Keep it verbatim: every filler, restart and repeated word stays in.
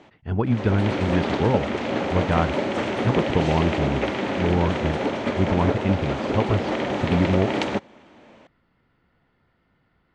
and what you've done in this world. Lord God, help us belong to you more than we belong to anything else. Help us to be more